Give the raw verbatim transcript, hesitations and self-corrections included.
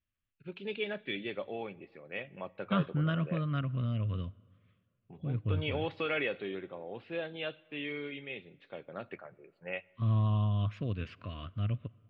吹き抜けになってる家が多いんですよね。全くあるあ、ところななるほど、ので。なるほど、なるほど。もうほい本当にほいほい。オーストラリアというよりかはオセアニアっていうイメージに近いかなって感じですね。ああ、そうですか。なるほど。